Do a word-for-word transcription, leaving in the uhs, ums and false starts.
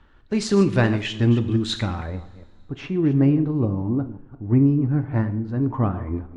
They soon vanished in the blue sky, but she remained alone, wringing her hands and crying.